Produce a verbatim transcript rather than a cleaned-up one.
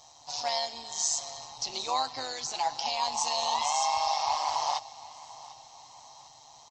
Friends, to New Yorkers and Arkansans.